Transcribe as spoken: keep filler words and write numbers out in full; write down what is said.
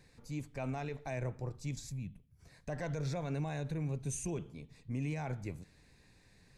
каналів, аеропортів світу. Така держава не має отримувати сотні мільярдів